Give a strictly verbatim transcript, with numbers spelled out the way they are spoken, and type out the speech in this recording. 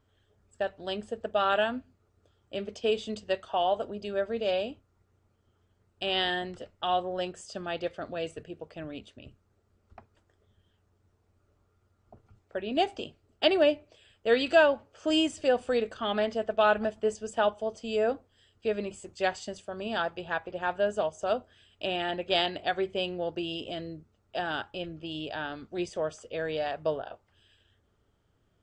It's got links at the bottom, invitation to the call that we do every day, and all the links to my different ways that people can reach me. Pretty nifty. Anyway, there you go. Please feel free to comment at the bottom if this was helpful to you. If you have any suggestions for me, I'd be happy to have those also. And again, everything will be in, uh, in the um, resource area below.